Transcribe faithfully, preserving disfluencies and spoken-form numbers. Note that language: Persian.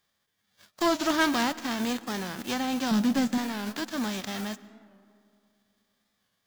خودرو هم باید تعمیر کنم، یه رنگ آبی بزنم، دو تا مایع قرمز